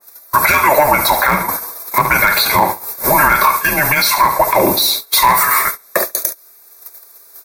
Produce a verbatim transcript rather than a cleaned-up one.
Le bienheureux Mezzocane, l'abbé d'Aquilin, voulut être inhumé sous la potence, cela fut fait.